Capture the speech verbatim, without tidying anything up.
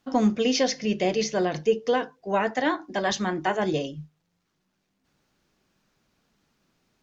Complix els criteris de l'article quatre de l'esmentada llei.